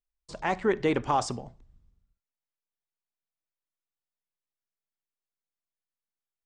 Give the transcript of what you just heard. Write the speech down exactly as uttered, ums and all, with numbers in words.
accurate data possible.